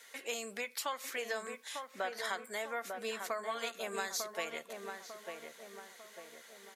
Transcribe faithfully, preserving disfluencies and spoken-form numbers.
in virtual freedom, but had never been formally emancipated.